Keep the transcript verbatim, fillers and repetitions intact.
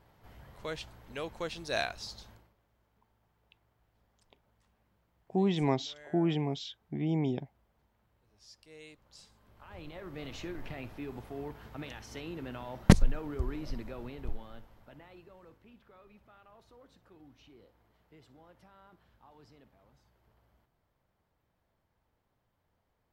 Question, no questions asked. Kuzmas, Kuzmas, Vimia. Escaped. I ain't never been in a sugarcane field before. I mean, I seen them and all, but no real reason to go into one. But now you go into a peach grove, you find all sorts of cool shit. This one time, I was in a palace.